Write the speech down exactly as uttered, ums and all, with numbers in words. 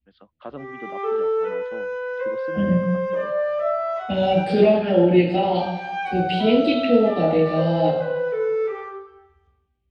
그래서 가성비도 나쁘지 않아서 그거 쓰면 될 것 같아요. 아, 그러면 우리가 그 비행기표 내가